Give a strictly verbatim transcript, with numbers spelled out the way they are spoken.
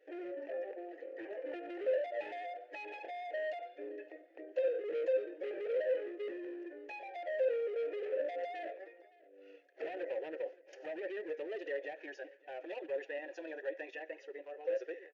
Wonderful, wonderful. Well, we're here with the legendary Jack Pearson uh, from the Allman Brothers Band and so many other great things. Jack, thanks for being part of all this.